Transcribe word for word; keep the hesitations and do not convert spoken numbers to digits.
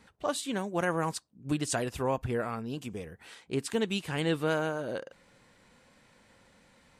plus, you know, whatever else we decide to throw up here on the incubator. It's going to be kind of a